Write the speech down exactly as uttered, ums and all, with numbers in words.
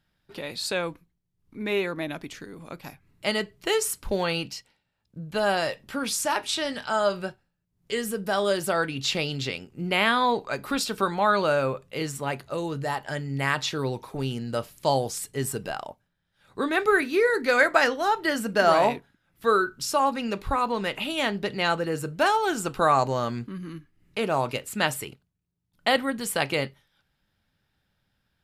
Okay, so may or may not be true. Okay. And at this point, the perception of Isabella is already changing. Now, Christopher Marlowe is like, oh, that unnatural queen, the false Isabel. Remember a year ago, everybody loved Isabel right. for solving the problem at hand, but now that Isabella is the problem, mm-hmm. it all gets messy. Edward the Second